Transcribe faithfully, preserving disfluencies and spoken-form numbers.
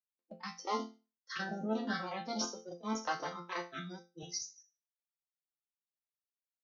البته تمامی موارد استفاده از قطعه‌ها بدنهاد نیست.